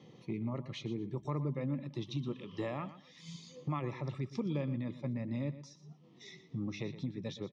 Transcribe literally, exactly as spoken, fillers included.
في مركب شباب بقربة بعنوان التجديد والإبداع. معرض يحضر فيه ثلة من الفنانات المشاركين في دار شباب